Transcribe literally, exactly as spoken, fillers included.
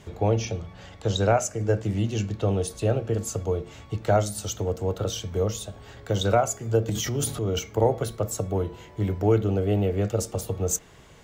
кончено. Каждый раз, когда ты видишь бетонную стену перед собой и кажется, что вот-вот расшибешься. Каждый раз, когда ты чувствуешь пропасть под собой и любое дуновение ветра способно